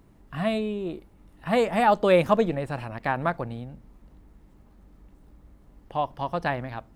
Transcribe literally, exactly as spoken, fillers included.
ให้ให้ให้เอาตัวเองเข้าไปอยู่ในสถานการณ์มากกว่านี้พอพอเข้าใจไหมครับ